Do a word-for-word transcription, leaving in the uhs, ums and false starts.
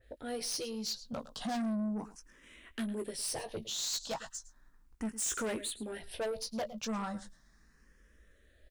I cease, not caring what, and with a savage scat that scrapes my throat let drive.